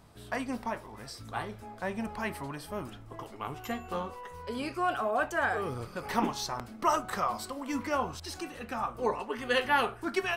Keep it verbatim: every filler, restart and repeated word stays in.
How are you going to pay for all this? Right? How are you going to pay for all this food? I've got my mum's checkbook. Are you going to order? Ugh. Look, come on, son. Blokecast, all you girls. Just give it a go. All right, we'll give it a go. We'll give it